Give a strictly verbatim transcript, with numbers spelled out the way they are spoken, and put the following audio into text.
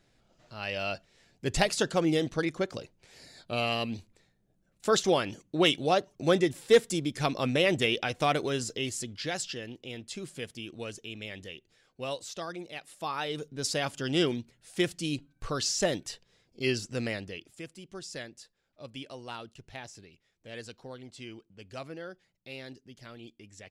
I uh, the texts are coming in pretty quickly. Um, first one, wait, what? When did fifty become a mandate? I thought it was a suggestion and two fifty was a mandate. Well, starting at five this afternoon, fifty percent is the mandate. fifty percent of the allowed capacity. That is according to the governor and the county executive.